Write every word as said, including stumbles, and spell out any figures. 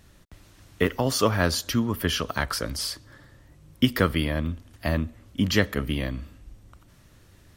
It also has two official accents, Ikavian and Ijekavian.